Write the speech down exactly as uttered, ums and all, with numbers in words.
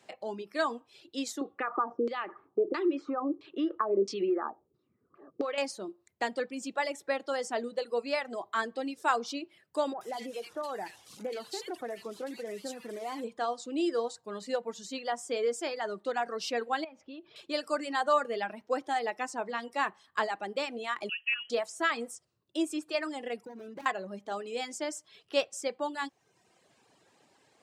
Omicron y su capacidad de transmisión y agresividad. Por eso, tanto el principal experto de salud del gobierno, Anthony Fauci, como la directora de los Centros para el Control y Prevención de Enfermedades de Estados Unidos, conocido por sus siglas C D C, la doctora Rochelle Walensky, y el coordinador de la respuesta de la Casa Blanca a la pandemia, el Jeff Zients, insistieron en recomendar a los estadounidenses que se pongan